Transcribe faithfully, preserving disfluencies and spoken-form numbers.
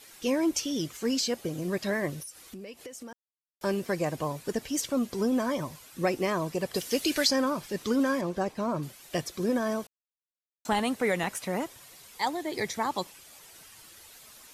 Guaranteed free shipping and returns. Make this month unforgettable with a piece from Blue Nile. Right now, get up to fifty percent off at Blue Nile dot com. That's Blue Nile. Planning for your next trip? Elevate your travel